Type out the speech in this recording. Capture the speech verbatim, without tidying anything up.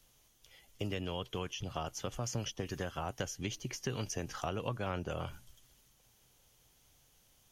In der Norddeutschen Ratsverfassung stellte der Rat das wichtigste und zentrale Organ dar.